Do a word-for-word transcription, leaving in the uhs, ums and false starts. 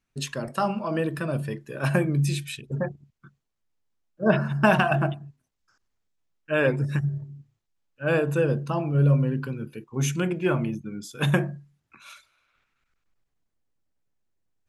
çıkar. Tam Amerikan efekti. Müthiş bir şey. Evet. Evet, evet. Tam böyle Amerikan efekti. Hoşuma gidiyor ama izlemesi.